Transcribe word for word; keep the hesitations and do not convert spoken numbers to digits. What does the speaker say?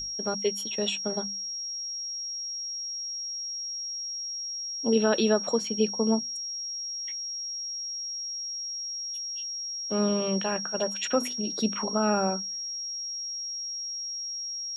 dans cette situation-là. Il va, il va procéder comment? Hum, d'accord, d'accord. Tu penses qu'il qu'il pourra...